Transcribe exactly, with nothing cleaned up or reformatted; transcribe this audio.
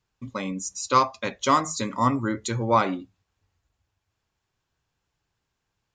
planes stopped at Johnston en route to Hawaii.